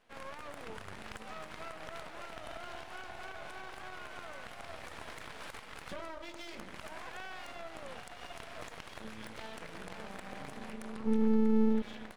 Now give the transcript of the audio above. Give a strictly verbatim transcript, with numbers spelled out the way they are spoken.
Ciao amici!